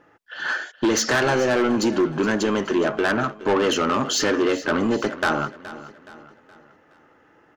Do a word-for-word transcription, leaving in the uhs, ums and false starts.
L'escala de la longitud d'una geometria plana pogués o no ser directament detectada.